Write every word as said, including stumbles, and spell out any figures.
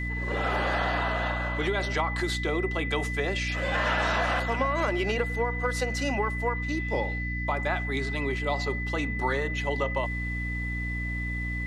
Would you ask Jacques Cousteau to play Go Fish? Come on, you need a four-person team. We're four people. By that reasoning, we should also play bridge, hold up a